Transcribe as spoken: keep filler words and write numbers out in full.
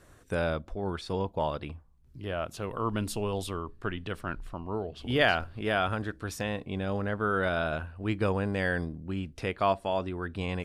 the poor soil quality. Yeah, so urban soils are pretty different from rural soils. Yeah, yeah, one hundred percent. You know, whenever uh, we go in there and we take off all the organic